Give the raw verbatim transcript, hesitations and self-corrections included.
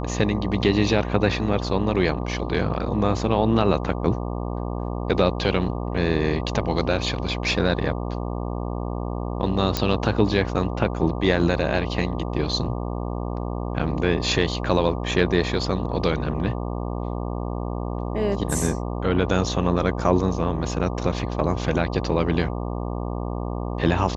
senin gibi gececi arkadaşın varsa onlar uyanmış oluyor. Ondan sonra onlarla takıl. Ya da atıyorum eee, kitap oku, ders çalış, bir şeyler yap. Ondan sonra takılacaksan takıl, bir yerlere erken gidiyorsun. Hem de şey, kalabalık bir şehirde yaşıyorsan o da önemli. Evet. Yani öğleden sonralara kaldığın zaman mesela trafik falan felaket olabiliyor. Hele hafta